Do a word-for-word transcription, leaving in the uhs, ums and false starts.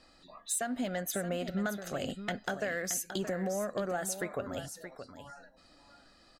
Some payments were made monthly, and others either more or less frequently.